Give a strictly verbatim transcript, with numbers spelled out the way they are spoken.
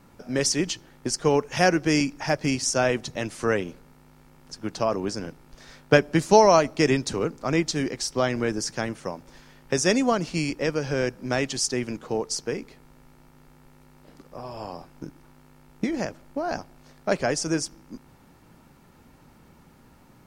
message is called How to Be Happy, Saved and Free. It's a good title, isn't it? But before I get into it, I need to explain where this came from. Has anyone here ever heard Major Stephen Court speak? Oh, you have? Wow. Okay, so there's